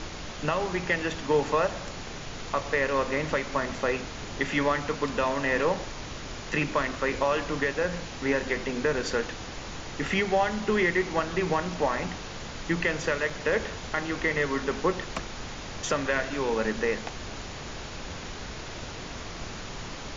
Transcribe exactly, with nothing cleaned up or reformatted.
Now we can just go for up arrow again, five point five. If you want to put down arrow, three point five. All together we are getting the result. If you want to edit only one point, you can select that and you can able to put some value over it there.